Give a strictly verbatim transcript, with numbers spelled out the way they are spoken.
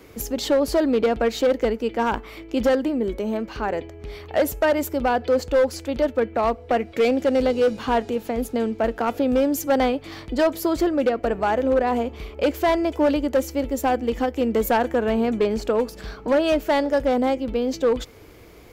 इस पर social media पर शेयर करके कहा कि जल्दी मिलते हैं भारत। इस पर इसके बाद तो स्टोक्स ट्विटर पर टॉप पर ट्रेंड करने लगे। भारतीय फैंस ने उन पर काफी मीम्स बनाए जो अब सोशल मीडिया पर वायरल हो रहा है। एक फैन ने कोहली की तस्वीर के साथ लिखा कि इंतजार कर रहे हैं बेन स्टोक्स। वहीं एक फैन का कहना है कि बेन स्टोक्स